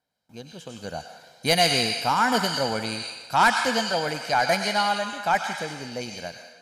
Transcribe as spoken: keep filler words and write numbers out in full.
என்று சொல்கிறார். எனவே காணுகின்ற ஒளி காட்டுகின்ற ஒளிக்கு அடங்கினால் என்று காட்சி தெளிவில்லை என்கிறார்.